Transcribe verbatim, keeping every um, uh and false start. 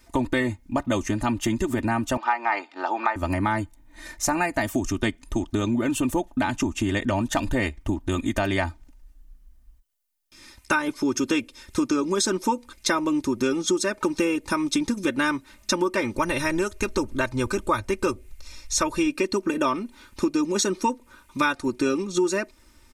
Conte bắt đầu chuyến thăm chính thức Việt Nam trong hai ngày là hôm nay và ngày mai. Sáng nay tại Phủ Chủ tịch, Thủ tướng Nguyễn Xuân Phúc đã chủ trì lễ đón trọng thể Thủ tướng Italia. Tại Phủ Chủ tịch, Thủ tướng Nguyễn Xuân Phúc chào mừng Thủ tướng Giuseppe Conte thăm chính thức Việt Nam trong bối cảnh quan hệ hai nước tiếp tục đạt nhiều kết quả tích cực. Sau khi kết thúc lễ đón, Thủ tướng Nguyễn Xuân Phúc và Thủ tướng Giuseppe